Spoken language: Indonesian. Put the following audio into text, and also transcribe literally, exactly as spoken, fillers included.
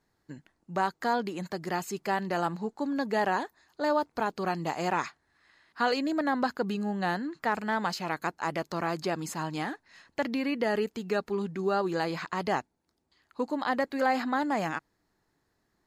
bakal diintegrasikan dalam hukum negara lewat peraturan daerah. Hal ini menambah kebingungan karena masyarakat adat Toraja misalnya terdiri dari tiga puluh dua wilayah adat. Hukum adat wilayah mana yang